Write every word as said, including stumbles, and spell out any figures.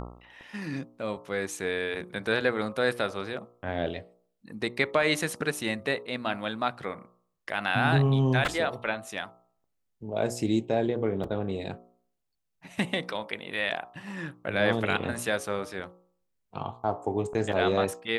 No, pues eh, entonces le pregunto a esta socio, Hágale. ¿de qué país es presidente Emmanuel Macron? ¿Canadá, No Italia o sé. Francia? Voy a decir Italia porque no tengo ni idea. Como que ni idea. Para de No, ni idea. Francia, socio. No, ¿a poco usted Era sabía más eso? que